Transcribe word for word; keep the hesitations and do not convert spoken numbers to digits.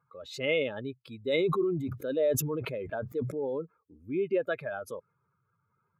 कशेंय आनी कितेंय करून जिखतलेच म्हूण खेळटात तें पळोवन वीट येता खेळाचो.